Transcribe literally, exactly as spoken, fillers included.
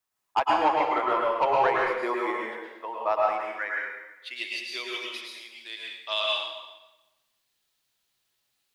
I do want people to know Cole Ray is still here. Goes by Lady Ray. She is still releasing music. Uh,